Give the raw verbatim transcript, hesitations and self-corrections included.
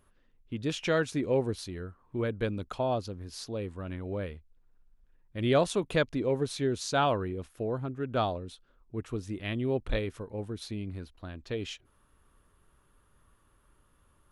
He discharged the overseer, who had been the cause of his slave running away. And he also kept the overseer's salary of four hundred dollars, which was the annual pay for overseeing his plantation.